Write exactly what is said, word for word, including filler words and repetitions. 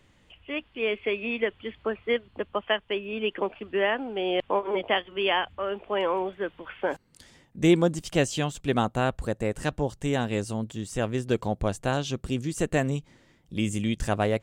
Puis essayer le plus possible de ne pas faire payer les contribuables, mais on est arrivé à un virgule onze pour cent. Des modifications supplémentaires pourraient être apportées en raison du service de compostage prévu cette année. Les élus travaillent